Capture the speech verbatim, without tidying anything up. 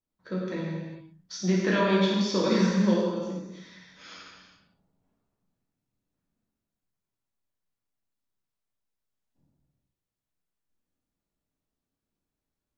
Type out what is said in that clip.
que eu tenho. Literalmente um sonho novo, assim.